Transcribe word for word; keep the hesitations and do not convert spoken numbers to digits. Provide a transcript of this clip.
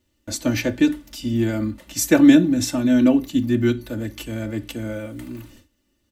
C'est un chapitre qui, euh, qui se termine, mais c'en est un autre qui débute avec, euh, avec euh,